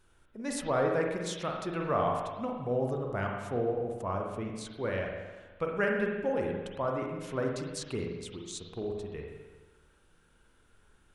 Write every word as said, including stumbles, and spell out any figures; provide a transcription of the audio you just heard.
In this way they constructed a raft not more than about four or five feet square, but rendered buoyant by the inflated skins which supported it.